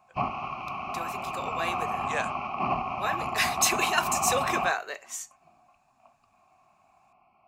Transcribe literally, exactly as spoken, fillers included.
Do I think he got away with it? Yeah. Why we, do we have to talk about this?